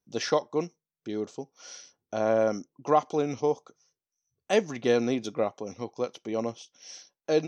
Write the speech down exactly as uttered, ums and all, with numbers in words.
the shotgun, beautiful. Um, grappling hook. Every game needs a grappling hook, let's be honest. And